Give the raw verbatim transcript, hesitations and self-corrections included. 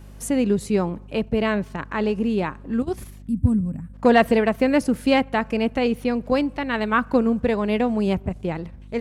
de ilusión, esperanza, alegría, luz y pólvora. Con la celebración de sus fiestas, que en esta edición cuentan además con un pregonero muy especial.